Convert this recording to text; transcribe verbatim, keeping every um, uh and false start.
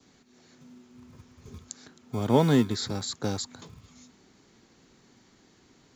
ворона и лиса сказка